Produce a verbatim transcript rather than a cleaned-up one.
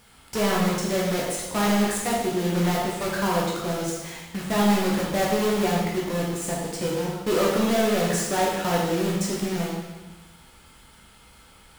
Down into their midst, quite unexpectedly, the night before college closed, and found them with a bevy of young people at the supper table, who opened their ranks right heartily and took him in.